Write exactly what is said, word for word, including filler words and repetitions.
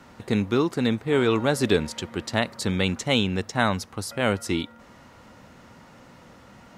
Can build an imperial residence to protect and maintain the town's prosperity.